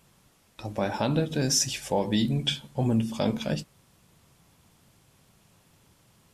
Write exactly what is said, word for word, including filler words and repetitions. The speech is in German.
Dabei handelte es sich vorwiegend um in Frankreich